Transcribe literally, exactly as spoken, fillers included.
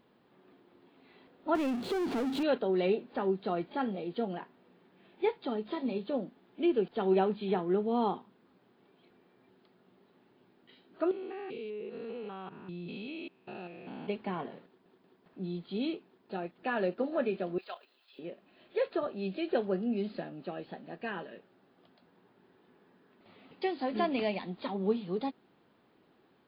我哋遵守主嘅道理就在真理中啦，一在真理中呢度就有自由咯。咁兒的家裏，兒子在家裏，咁我哋就會作兒子啊！一作兒子就永遠常在神嘅家裏。遵守真理嘅人就會曉得